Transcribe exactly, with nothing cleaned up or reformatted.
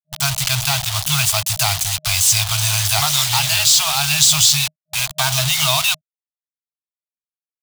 tanti cantanti, ma tu ne hai fatti tanti di pezzi, per dire la verità. Adesso, adesso si parla di gloria.